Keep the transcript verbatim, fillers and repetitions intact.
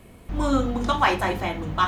มึงมึงต้องไว้ใจแฟนมึงปะ